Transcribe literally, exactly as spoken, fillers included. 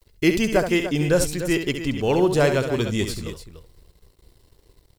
এটি তাকে ইন্ডাস্ট্রিতে একটি বড় জায়গা করে দিয়েছিল।